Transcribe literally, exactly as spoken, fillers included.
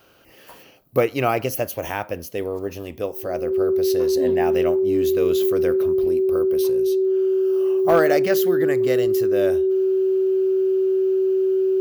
But, you know, I guess that's what happens. They were originally built for other purposes, and now they don't use those for their complete purposes. All right, I guess we're going to get into the